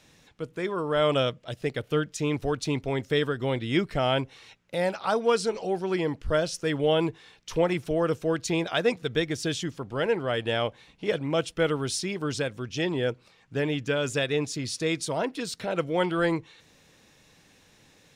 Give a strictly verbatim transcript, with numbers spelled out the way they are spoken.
But they were around, a, I think, a thirteen, fourteen-point favorite going to UConn, and I wasn't overly impressed. They won twenty-four to fourteen. I think the biggest issue for Brennan right now, he had much better receivers at Virginia than he does at N C State, so I'm just kind of wondering